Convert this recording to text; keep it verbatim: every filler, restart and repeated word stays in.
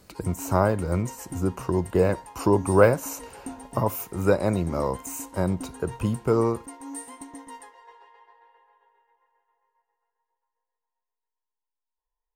in silence the prog- progress of the animals, and uh, people